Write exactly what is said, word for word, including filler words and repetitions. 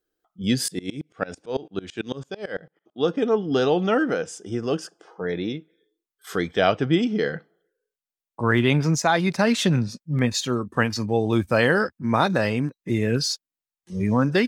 you see Principal Lucien Lothaire looking a little nervous. He looks pretty freaked out to be here. Greetings and salutations, Mister Principal Lothaire. My name is Leland Deacon.